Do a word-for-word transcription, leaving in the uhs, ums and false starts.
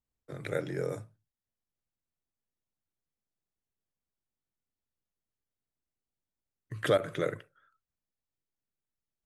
en realidad. Claro, claro.